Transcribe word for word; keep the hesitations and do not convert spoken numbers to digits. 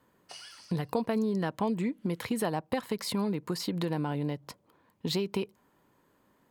La compagnie La Pendue maîtrise à la perfection les possibles de la marionnette. J'ai été